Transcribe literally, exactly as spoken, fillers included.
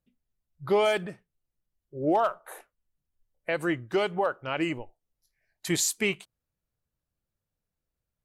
good work. Every good work, not evil. To speak